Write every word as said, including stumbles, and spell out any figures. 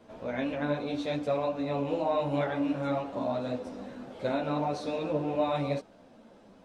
وعن عائشة رضي الله عنها قالت: كان رسول الله